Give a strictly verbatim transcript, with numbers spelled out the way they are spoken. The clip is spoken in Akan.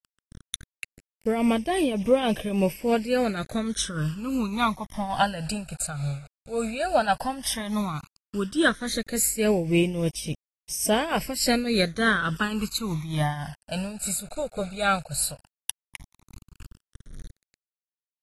Ramadan yɛ bra ankramofo de wɔ na komkyere no hu Nyankopɔn aladin kita ho. Owie wɔ na komkyere no a wodi afahyɛ kɛse wɔ wei no akyi. Saa afahyɛ no yɛ da aban de kye obiara. Eno nti sukuu kɔ bia nkoso.